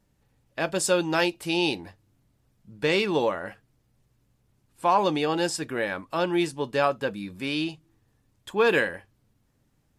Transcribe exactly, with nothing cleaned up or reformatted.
Episode nineteen, Baylor. Follow me on Instagram, Unreasonable Doubt W V, Twitter,